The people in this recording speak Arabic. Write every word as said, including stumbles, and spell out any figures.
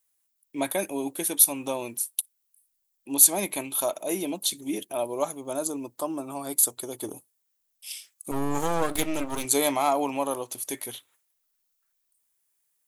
ما كان وكسب صن داونز. موسيماني كان خ... اي ماتش كبير انا الواحد بيبقى نازل مطمن ان هو هيكسب كده كده. وهو جبنا البرونزية معاه اول مرة لو تفتكر.